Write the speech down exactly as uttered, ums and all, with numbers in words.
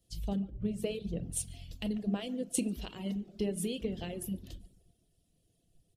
von Resalience, einem gemeinnützigen Verein, der Segelreisen